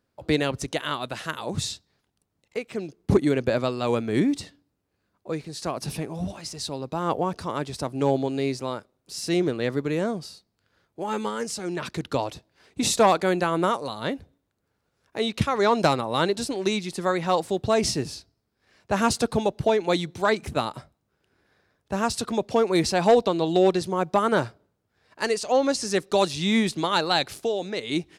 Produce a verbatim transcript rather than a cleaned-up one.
being able to get out of the house, it can put you in a bit of a lower mood. Or you can start to think, oh, what is this all about? Why can't I just have normal knees like seemingly everybody else? Why am I so knackered, God? You start going down that line, and you carry on down that line. It doesn't lead you to very helpful places. There has to come a point where you break that. There has to come a point where you say, hold on, the Lord is my banner. And it's almost as if God's used my leg for me